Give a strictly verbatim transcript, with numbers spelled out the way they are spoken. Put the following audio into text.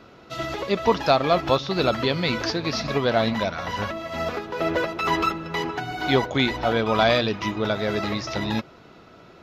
e portarla al posto della B M X che si troverà in garage. Io qui avevo la Elegy, quella che avete visto all'inizio.